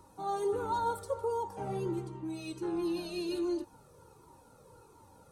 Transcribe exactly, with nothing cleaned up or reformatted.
I love to proclaim it redeemed.